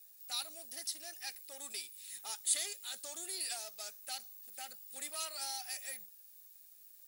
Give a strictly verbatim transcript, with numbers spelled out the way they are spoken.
তার মধ্যে ছিলেন এক তরুণী। সেই তরুণী তার তার পরিবার